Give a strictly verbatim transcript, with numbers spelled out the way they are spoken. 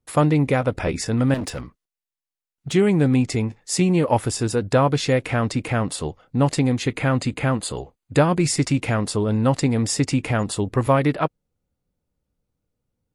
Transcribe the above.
funding gather pace and momentum. During the meeting, senior officers at Derbyshire County Council, Nottinghamshire County Council, Derby City Council and Nottingham City Council provided up